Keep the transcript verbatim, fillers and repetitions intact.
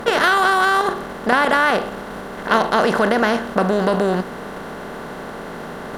เอาเอาเอาได้ได้เอาเอาอีกคนได้ไหมบาบูมบาบูม